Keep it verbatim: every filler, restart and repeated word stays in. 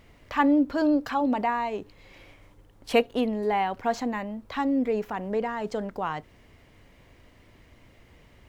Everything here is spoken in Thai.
ท่านเพิ่งเข้ามาได้เช็คอินแล้วเพราะฉะนั้นท่านรีฟันไม่ได้จนกว่า